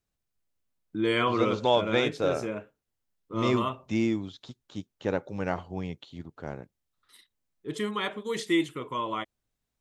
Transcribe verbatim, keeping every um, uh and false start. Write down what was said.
Dos anos Lembro, era antes da noventa. Zé. Meu Aham. Deus, que, que, que era como era ruim aquilo, cara. Eu tive uma época que eu gostei de Coca-Cola Light.